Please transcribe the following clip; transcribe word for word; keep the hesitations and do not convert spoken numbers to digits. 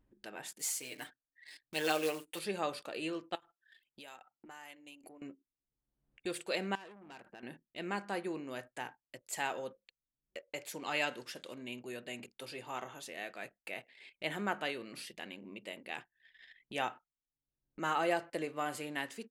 siinä. Meillä oli ollut tosi hauska ilta ja mä en niin kuin, just kun en mä ymmärtänyt, en mä tajunnut, että, että sä oot, että sun ajatukset on niin kuin jotenkin tosi harhaisia ja kaikkea. Enhän mä tajunnut sitä niin kuin mitenkään. Ja mä ajattelin vaan siinä, että